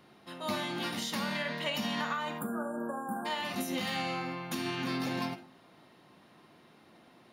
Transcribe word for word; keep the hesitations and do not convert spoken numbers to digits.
When you show your pain, I feel that too.